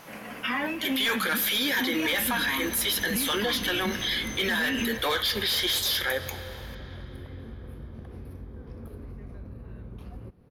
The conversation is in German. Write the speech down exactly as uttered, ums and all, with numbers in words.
Die Biographie hat in mehrfacher Hinsicht eine Sonderstellung innerhalb der deutschen Geschichtsschreibung.